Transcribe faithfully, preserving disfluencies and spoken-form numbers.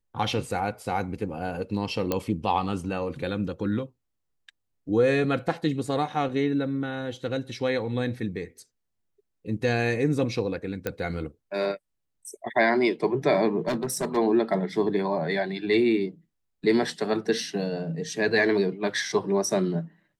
عشر ساعات، ساعات بتبقى اتناشر لو في بضاعة نازلة والكلام ده كله. وما ارتحتش بصراحة غير لما اشتغلت شوية اونلاين في البيت. انت ايه نظام شغلك اللي انت بتعمله؟ آه، صراحة يعني طب انت، بس قبل ما اقول لك على شغلي، هو يعني ليه ليه ما اشتغلتش؟ آه، الشهادة يعني ما جابتلكش شغل مثلا